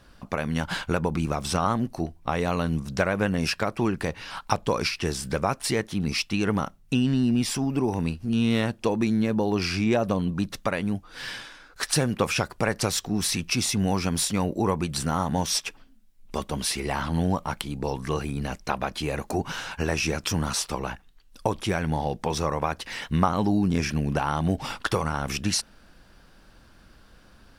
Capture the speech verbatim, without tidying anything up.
pre mňa, lebo býva v zámku a ja len v drevenej škatuľke, a to ešte s dvadsiatimi štyrma inými súdruhmi. Nie, to by nebol žiadon byt pre ňu. Chcem to však predsa skúsiť, či si môžem s ňou urobiť známosť. Potom si ľahnul, aký bol dlhý, na tabatierku, ležiacu na stole. Odtiaľ mohol pozorovať malú nežnú dámu, ktorá vždy